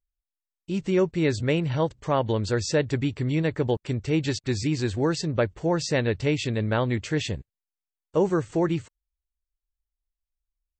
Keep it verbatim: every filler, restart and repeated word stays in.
Ethiopia's main health problems are said to be communicable, contagious diseases worsened by poor sanitation and malnutrition. Over forty